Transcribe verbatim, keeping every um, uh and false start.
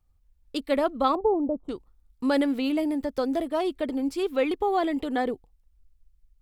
ఇక్కడ బాంబు ఉండొచ్చు. మనం వీలైనంత తొందరగా ఇక్కడి నుంచి వెళ్లిపోవాలంటున్నారు.